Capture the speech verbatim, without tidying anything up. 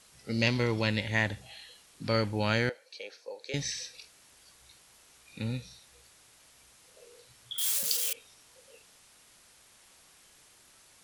Remember when it had barbed wire? Okay, focus. Hmm.